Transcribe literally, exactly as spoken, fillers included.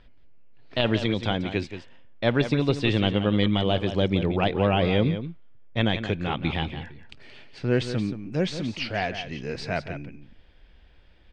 Every single time, because every single decision I've ever made in my life has led me to right where I am, and I could not be happier. So there's some there's some tragedy that's happened